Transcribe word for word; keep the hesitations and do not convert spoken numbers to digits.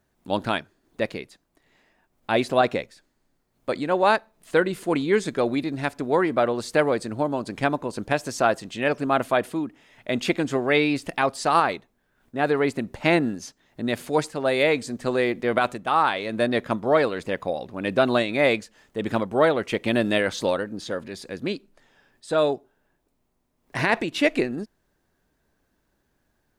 Long time, decades. I used to like eggs. But you know what? thirty, forty years ago, we didn't have to worry about all the steroids and hormones and chemicals and pesticides and genetically modified food. And chickens were raised outside. Now they're raised in pens, and they're forced to lay eggs until they, they're about to die. And then they become broilers, they're called. When they're done laying eggs, they become a broiler chicken, and they're slaughtered and served as, as meat. So happy chickens